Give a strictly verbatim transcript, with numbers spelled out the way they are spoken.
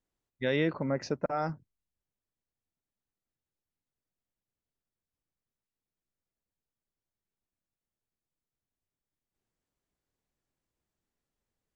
E aí, como é que você tá?